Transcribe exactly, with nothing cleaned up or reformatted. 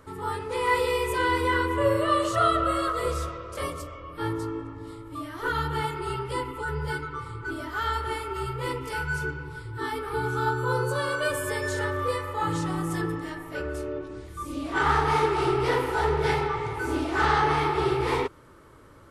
Von der Jesaja früher schon berichtet hat. Wir haben ihn gefunden, wir haben ihn entdeckt. Ein Hoch auf unsere Wissenschaft, wir Forscher sind perfekt. Sie haben ihn gefunden, sie haben ihn entdeckt.